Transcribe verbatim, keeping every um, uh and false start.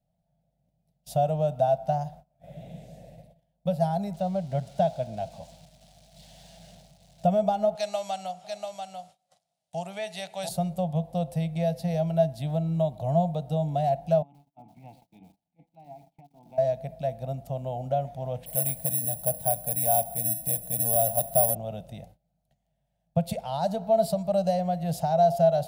સર્વદાતા, બસ આની તમે દઢતા કરી નાખો. તમે માનો કે ન માનો કે ન માનો, પૂર્વે જે કોઈ સંતો ભક્તો થઈ ગયા છે એમના જીવનનો ઘણો બધો મેં આટલા અભ્યાસ કર્યો, કેટલાય આખ્યાનો ગાયા, કેટલાય ગ્રંથોનો ઊંડાણપૂર્વક સ્ટડી કરીને કથા કરી, આ કર્યું તે કર્યું, આ સત્તાવન વર્ષ થયા. પછી આજ પણ સંપ્રદાયમાં જે સારા સારા